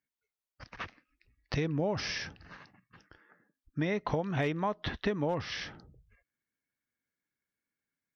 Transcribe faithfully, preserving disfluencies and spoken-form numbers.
til Mors. Vi kom heim att til Mors.